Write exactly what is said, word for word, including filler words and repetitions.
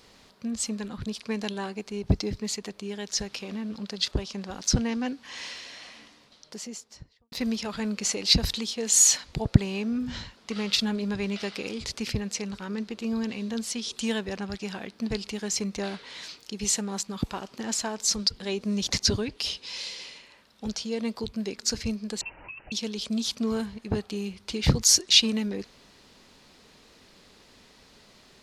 sind dann auch nicht mehr in der Lage, die Bedürfnisse der Tiere zu erkennen und entsprechend wahrzunehmen. Das ist für mich auch ein gesellschaftliches Problem. Die Menschen haben immer weniger Geld, die finanziellen Rahmenbedingungen ändern sich, Tiere werden aber gehalten, weil Tiere sind ja gewissermaßen auch Partnerersatz und reden nicht zurück. Und hier einen guten Weg zu finden, das ist sicherlich nicht nur über die Tierschutzschiene möglich.